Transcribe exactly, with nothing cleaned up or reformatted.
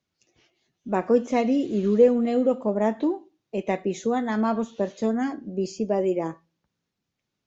Bakoitzari hirurehun euro kobratu eta pisuan hamabost pertsona bizi badira.